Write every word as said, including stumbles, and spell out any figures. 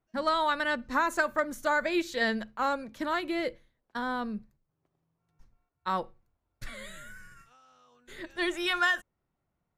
Hello, I'm gonna pass out from starvation. Um, can I get, um... Oh. There's E M S.